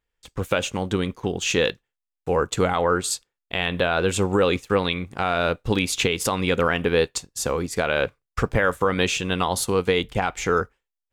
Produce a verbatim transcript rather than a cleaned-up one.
professional doing cool shit for two hours. And uh, there's a really thrilling uh, police chase on the other end of it. So he's got to prepare for a mission and also evade capture.